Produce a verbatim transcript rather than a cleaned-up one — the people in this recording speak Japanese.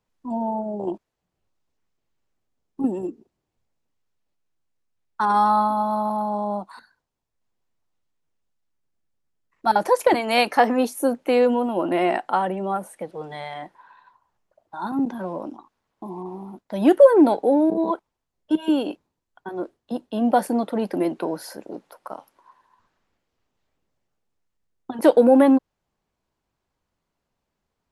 おー、うんうん。ああ、まあ確かにね、紙質っていうものもね、ありますけどね。なんだろうな。あーと油分の多い、あの、イインバスのトリートメントをするとか。ちょっと重めの、